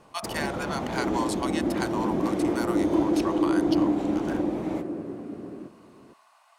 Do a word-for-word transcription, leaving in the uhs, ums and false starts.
کرده و پروازهای تدارکاتی برای کنترل‌ها انجام می‌دادند.